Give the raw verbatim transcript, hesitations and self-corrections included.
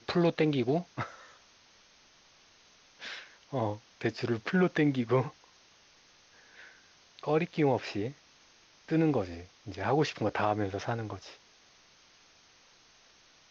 풀로 땡기고 어 대추를 풀로 땡기고 꺼리낌 없이 뜨는 거지. 이제 하고 싶은 거 다 하면서 사는 거지.